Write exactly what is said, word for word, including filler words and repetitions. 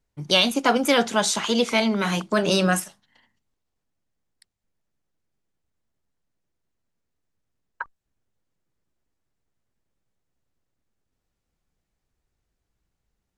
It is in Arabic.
يعني انت، طب انت لو ترشحي لي فيلم هيكون ايه مثلا؟